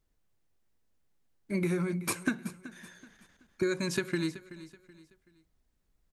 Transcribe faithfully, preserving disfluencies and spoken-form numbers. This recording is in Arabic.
جامد. كده اتنين صفر ليك.